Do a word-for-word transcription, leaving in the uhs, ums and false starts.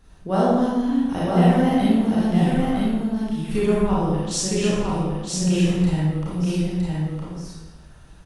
Well, I've never met anyone, I've never met anyone like you. Fyodor Pavlovich, Fyodor Pavlovich, gave him ten rubles, gave him ten rubles.